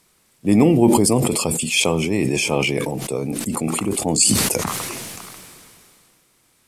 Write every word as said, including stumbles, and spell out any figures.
Les nombres représentent le trafic chargé et déchargé en tonnes, y compris le transit.